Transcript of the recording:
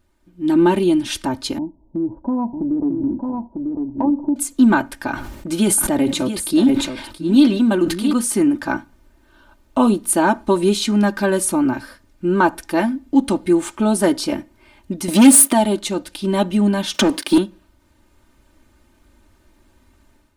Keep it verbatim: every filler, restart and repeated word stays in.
Na Mariensztacie ojciec i matka, dwie stare ciotki, mieli malutkiego synka. Ojca powiesił na kalesonach, matkę utopił w klozecie, dwie stare ciotki nabił na szczotki.